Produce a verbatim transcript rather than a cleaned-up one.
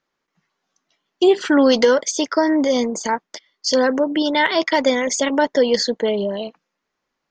Il fluido si condensa sulla bobina e cade nel serbatoio superiore.